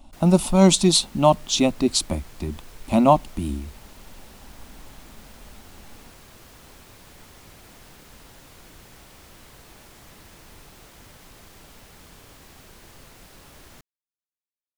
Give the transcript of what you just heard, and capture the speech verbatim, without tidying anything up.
And the first is not yet expected, cannot be.